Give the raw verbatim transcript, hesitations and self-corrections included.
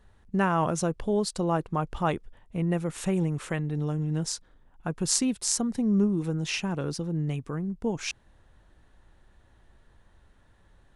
Now, as I paused to light my pipe, a never-failing friend in loneliness, I perceived something move in the shadows of a neighbouring bush.